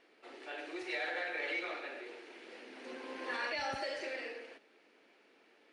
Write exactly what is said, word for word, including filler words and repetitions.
తను చూసి ఏడడానికి రెడీగా ఉండండి. నాకే అవసరం చూడు.